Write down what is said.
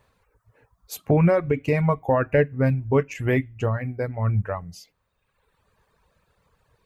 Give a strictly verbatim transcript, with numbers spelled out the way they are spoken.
Spooner became a quartet when Butch Vig joined them on drums.